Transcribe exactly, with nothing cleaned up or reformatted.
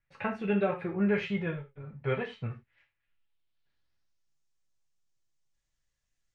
Was kannst du denn da für Unterschiede äh, berichten?